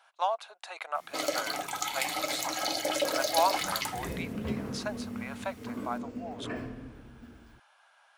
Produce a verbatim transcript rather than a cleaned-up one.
Lott had taken up his abode in the Plains, and was therefore deeply and sensibly affected by the war score.